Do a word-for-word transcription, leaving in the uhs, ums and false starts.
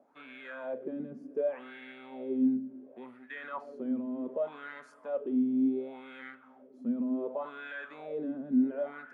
إياك نستعين اهدنا الصراط المستقيم صراط الذين أنعمت